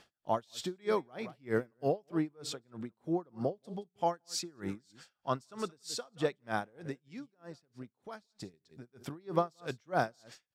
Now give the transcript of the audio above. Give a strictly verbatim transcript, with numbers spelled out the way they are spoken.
our studio right here, and all three of us are going to record a multiple-part series on some of the subject matter that you guys have requested that the three of us address